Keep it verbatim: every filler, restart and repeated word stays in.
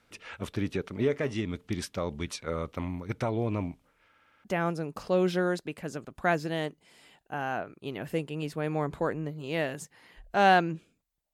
авторитетом. И академик перестал быть там эталоном. Downs and closures because of the president, uh, you know, thinking he's way more important than he is. Um,